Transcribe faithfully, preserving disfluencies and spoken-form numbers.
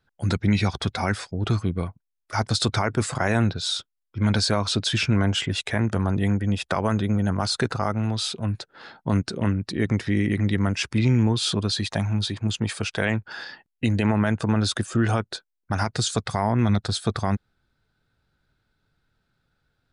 Und da bin ich auch total froh darüber. Hat was total Befreiendes, wie man das ja auch so zwischenmenschlich kennt, wenn man irgendwie nicht dauernd irgendwie eine Maske tragen muss und, und, und irgendwie irgendjemand spielen muss oder sich denken muss, ich muss mich verstellen. In dem Moment, wo man das Gefühl hat, man hat das Vertrauen, man hat das Vertrauen